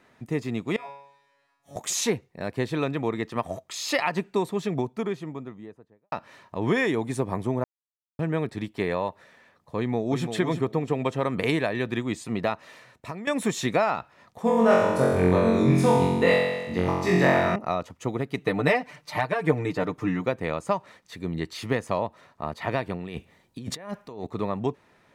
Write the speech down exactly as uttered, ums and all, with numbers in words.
김태진이고요. 혹시 계실런지 모르겠지만 혹시 아직도 소식 못 들으신 분들 위해서 제가 왜 여기서 방송을 설명을 드릴게요. 거의 뭐 오십칠 분 교통정보처럼 매일 알려드리고 있습니다. 박명수 씨가 코로나 검사 결과가 음성인데 이제 확진자랑 어, 접촉을 했기 때문에 자가격리자로 분류가 되어서 지금 이제 집에서 어, 자가격리이자 또 그동안 못